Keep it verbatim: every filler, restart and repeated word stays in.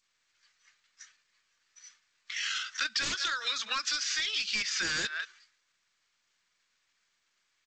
The desert was once a sea, he said.